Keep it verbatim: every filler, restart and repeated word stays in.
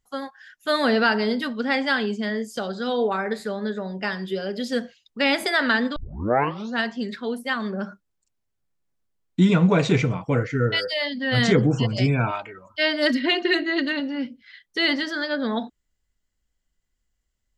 氛氛围吧，感觉就不太像以前小时候玩儿的时候那种感觉了。就是我感觉现在蛮多，还挺抽象的。阴阳怪气是吧？或者是对对啊借古讽今啊这种。对对对对对对对对，就是那个什么